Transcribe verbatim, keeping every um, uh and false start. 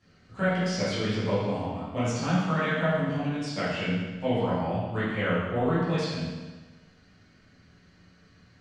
Craft Accessories of Oklahoma. When it's time for an aircraft component inspection, overhaul, repair, or replacement,